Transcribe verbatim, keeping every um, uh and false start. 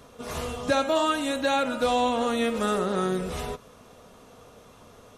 دوای دردای من